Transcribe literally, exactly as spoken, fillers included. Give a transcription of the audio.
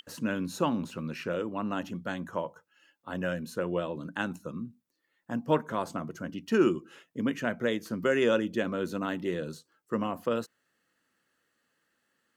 best-known songs from the show, One Night in Bangkok, I Know Him So Well, and Anthem, and podcast number twenty-two, in which I played some very early demos and ideas from our first